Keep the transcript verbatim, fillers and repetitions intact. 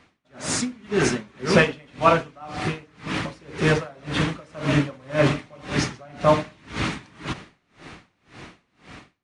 dia cinco de dezembro. É isso aí, gente. Bora ajudar, porque com certeza a gente nunca sabe o dia de amanhã, a gente pode precisar, então